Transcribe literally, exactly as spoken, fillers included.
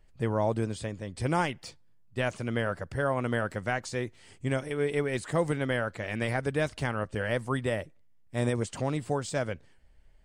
They were all doing the same thing. Tonight, death in America, peril in America, vaccine. You know, it, it, it's COVID in America, and they had the death counter up there every day, and it was twenty-four seven.